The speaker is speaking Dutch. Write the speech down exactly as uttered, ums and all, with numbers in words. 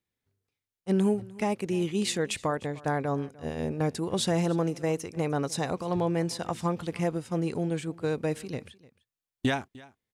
En hoe kijken die researchpartners daar dan uh, naartoe als zij helemaal niet weten? Ik neem aan dat zij ook allemaal mensen afhankelijk hebben van die onderzoeken bij Philips. Ja,